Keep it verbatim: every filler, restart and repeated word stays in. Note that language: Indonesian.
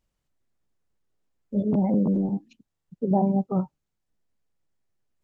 Iya, iya. Masih banyak loh.